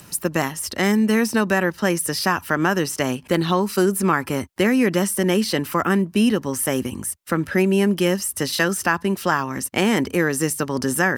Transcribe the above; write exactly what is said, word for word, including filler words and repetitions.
is the best, and there's no better place to shop for Mother's Day than Whole Foods Market. They're your destination for unbeatable savings, from premium gifts to show-stopping flowers and irresistible desserts.